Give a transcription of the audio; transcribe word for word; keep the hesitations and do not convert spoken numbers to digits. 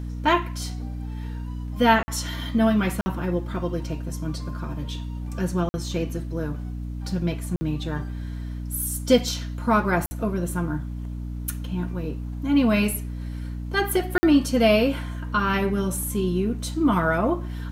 fact that, knowing myself, I will probably take this one to the cottage, as well as Shades of Blue, to make some major stitch progress over the summer. Can't wait. Anyways, that's it for me today. I will see you tomorrow.